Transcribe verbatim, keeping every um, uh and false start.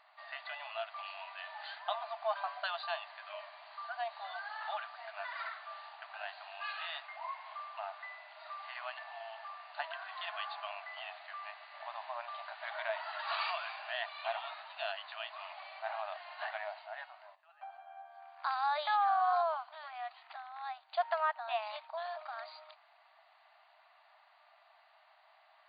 成長にもなると思うので、あんまそこは反対はしないんですけど、さすがにこう暴力ってのは良くないと思うので、まあ平和にこう解決できれば一番いいですけどね。ほどほどに喧嘩するぐらい。そうですね。なるほど。次が一番いいと思います。なるほど。わかりました。ありがとうございます。あいよー。もうやりたい。ちょっと待って。